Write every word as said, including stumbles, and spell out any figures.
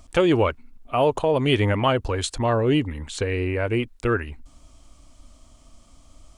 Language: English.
Tell you what, I'll call a meeting at my place tomorrow evening, say at eight thirty.